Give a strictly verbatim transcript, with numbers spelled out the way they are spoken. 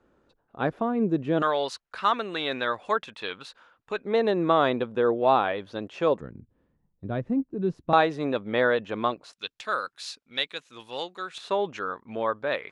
I find the generals, commonly in their hortatives, put men in mind of their wives and children, and I think the despising of marriage amongst the Turks maketh the vulgar soldier more base.